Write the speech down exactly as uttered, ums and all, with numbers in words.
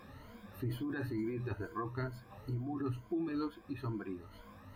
Fisuras y grietas de rocas, y muros húmedos y sombríos.